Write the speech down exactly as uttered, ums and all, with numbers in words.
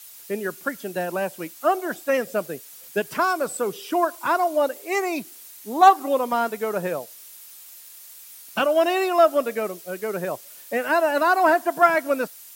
in your preaching, Dad, last week. Understand something. The time is so short, I don't want any loved one of mine to go to hell. I don't want any loved one to go to, uh, go to hell. And I, and I don't have to brag when this